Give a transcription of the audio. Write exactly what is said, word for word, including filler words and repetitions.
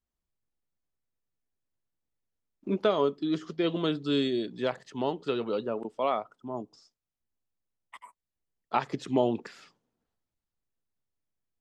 Então, eu, eu escutei algumas de, de Arctic Monkeys, eu já, já vou falar, Arctic Monkeys. Arctic Monkeys.